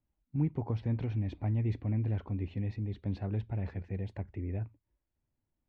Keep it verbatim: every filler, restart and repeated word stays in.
Muy pocos centros en España disponen de las condiciones indispensables para ejercer esta actividad.